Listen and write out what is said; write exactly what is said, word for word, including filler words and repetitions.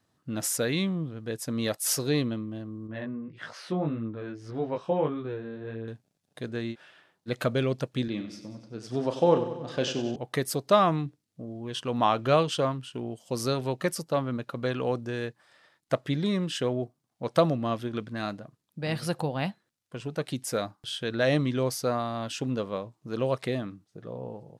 נשאים, ובעצם מייצרים, הם מעין אחסון בזבוב החול, כדי לקבל עוד טפילים. זאת אומרת, בזבוב החול, אחרי שהוא עוקץ אותם, הוא, יש לו מאגר שם, שהוא חוזר ועוקץ אותם, ומקבל עוד טפילים, שאותם הוא מעביר לבני האדם. באיך זה קורה? פשוט עקיצה, שלהם היא לא עושה שום דבר. זה לא רק הם, זה לא...